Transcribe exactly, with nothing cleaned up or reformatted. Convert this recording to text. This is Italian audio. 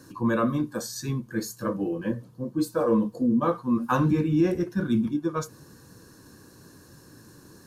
come rammenta sempre Strabone, conquistarono Cuma con angherie e terribili devastazioni.